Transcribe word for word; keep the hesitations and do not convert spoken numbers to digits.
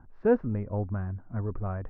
"Certainly, old man," I replied.